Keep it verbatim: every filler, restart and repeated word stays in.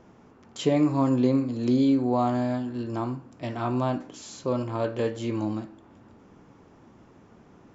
Cheang Hong Lim Lee Wee Nam and Ahmad Sonhadji Mohamad